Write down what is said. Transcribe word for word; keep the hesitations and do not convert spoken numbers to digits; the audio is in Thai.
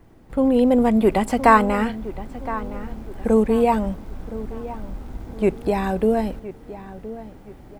พรุ่งนี้เป็นวันหยุดราชการนะรู้หรือยังหยุดยาวด้วยหยุดยาวด้วย